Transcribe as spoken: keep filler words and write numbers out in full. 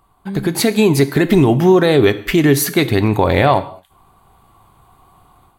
근데 그 책이 이제 그래픽 노블의 외피를 쓰게 된 거예요.